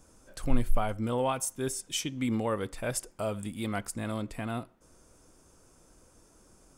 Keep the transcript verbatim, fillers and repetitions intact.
twenty-five milliwatts. This should be more of a test of the E M X Nano antenna.